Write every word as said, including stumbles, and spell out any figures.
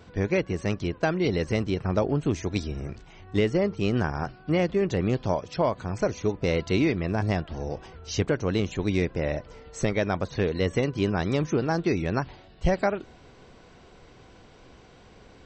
벽에 대선기 땀리 레전디 당다 운수 쇼그인 레전디나 내든 점유토 초 강설 쇼배 제유면 난량도 십자 조린 쇼그예배 생각 남버스 레전디나 님수 난되유나 태가를